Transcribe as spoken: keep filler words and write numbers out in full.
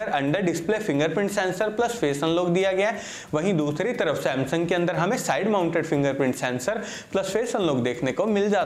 Under display fingerprint sensor plus face unlock दिया गया है। वहीं दूसरी तरफ सैमसंग के अंदर हमें side mounted fingerprint sensor plus face unlock देखने को मिल जाता है।